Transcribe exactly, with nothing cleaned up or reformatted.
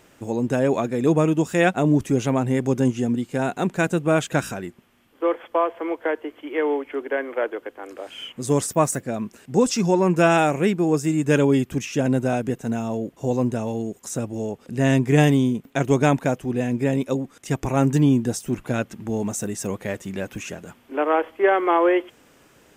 هۆڵندایە و ئاگای لەو بارودۆخەیە ئەم و توێژەمان هەیە بۆ دەنگی ئەمریکا. ئەم کاتت باش کا خالید. زۆر سپاس هەموو کاتێکی ئێوە و جۆگرانی ڕادیۆکەتان باش. زۆر سپاس دەکەم. بۆچی هۆڵندا ڕێی بە وەزیری دەرەوەی تورکیا نەدا بێتە ناو هۆڵنداوە و قسە بۆ لایەنگرانی ئەردۆگان بکات و لایەنگرانی ئەو تێپەڕاندنی دەستور بکات بۆ مەسەلەی سەرۆکایەتی لە تورکیادا؟ لە ڕاستیە ماوەیەکی